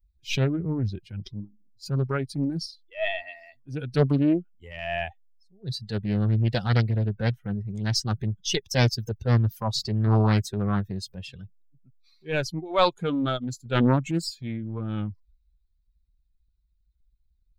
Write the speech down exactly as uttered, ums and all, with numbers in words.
show it, or is it gentlemen? Celebrating this? Yeah. Is it a W? Yeah. It's always a W. I mean, we don't, I don't get out of bed for anything less than I've been chipped out of the permafrost in Norway to arrive here especially. Yes, welcome uh, Mister Dan Rogers, who uh,